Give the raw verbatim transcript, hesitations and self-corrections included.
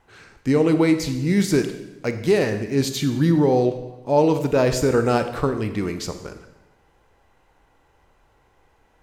The only way to use it again is to re-roll all of the dice that are not currently doing something.